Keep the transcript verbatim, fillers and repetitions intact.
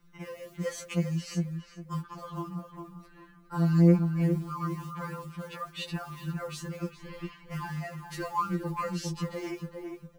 In this case, Oklahoma, I am going to pray for Georgetown University, and I have two wonderful guests today.